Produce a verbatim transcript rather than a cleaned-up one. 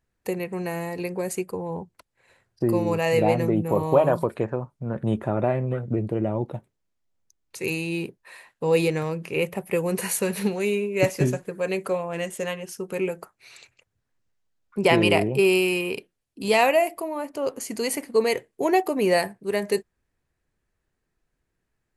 tener una lengua así como, como Sí, la de grande y Venom, por fuera, no. porque eso no- ni cabrá en- dentro de la boca. Sí, oye, no, que estas preguntas son muy graciosas, te ponen como en escenarios súper locos. Ya, mira, Sí. eh, y ahora es como esto, si tuvieses que comer una comida durante